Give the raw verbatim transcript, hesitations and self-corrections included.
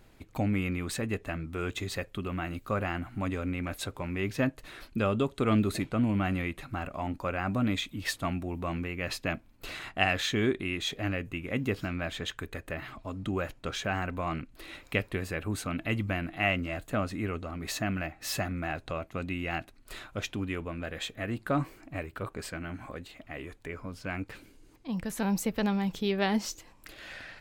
Comenius Egyetem bölcsészettudományi karán magyar-német szakon végzett, de a doktoranduszi tanulmányait már Ankarában és Isztambulban végezte. Első és eleddig egyetlen verses kötete a Duett a sárban. kétezer-huszonegyben elnyerte az Irodalmi Szemle Szemmel tartva díját. A stúdióban Veres Erika. Erika, köszönöm, hogy eljöttél hozzánk. Én köszönöm szépen a meghívást.